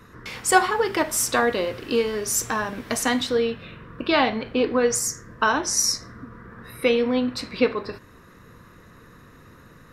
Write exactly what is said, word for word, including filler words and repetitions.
So how it got started is um, essentially, again, it was us failing to be able to